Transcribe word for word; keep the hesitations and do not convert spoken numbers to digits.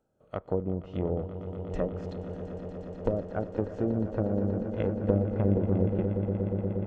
according to your text, but at the same time it does kind of make it